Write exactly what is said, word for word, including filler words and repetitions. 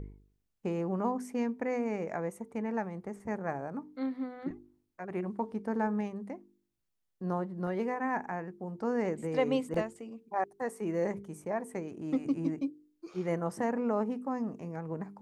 que uno siempre a veces tiene la mente cerrada, ¿no? Ujú. Abrir un poquito la mente, no, no llegar a- al punto de, de, de Extremista, sí. desquiciarse, sí, de desquiciarse y, y, y de no ser lógico en, en algunas